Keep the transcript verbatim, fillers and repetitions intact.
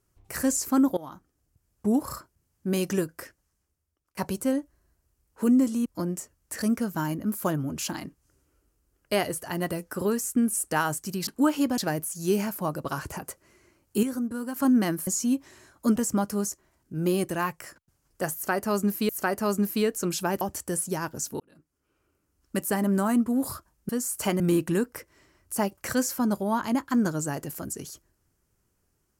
Chris von Rohr. Buch Mehr Glück. Kapitel Hundelieb und Trinke Wein im Vollmondschein. Er ist einer der größten Stars, die die Urheberschweiz je hervorgebracht hat. Ehrenbürger von Memphis und des Mottos Mehr Drak, das zweitausendvier zum Schweizer Ort des Jahres wurde. Mit seinem neuen Buch Mehr Glück zeigt Chris von Rohr eine andere Seite von sich.